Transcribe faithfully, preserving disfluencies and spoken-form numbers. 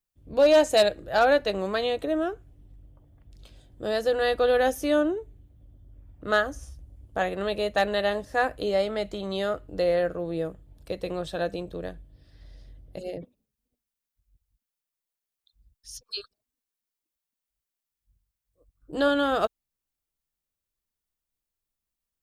Voy a hacer, ahora tengo un baño de crema. Me voy a hacer una decoloración más, para que no me quede tan naranja, y de ahí me tiño de rubio, que tengo ya la tintura. Eh, sí. No, no,